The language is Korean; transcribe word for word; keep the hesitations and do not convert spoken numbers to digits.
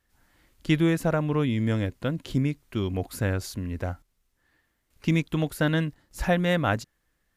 기도의 사람으로 유명했던 김익두 목사였습니다. 김익두 목사는 삶의 마지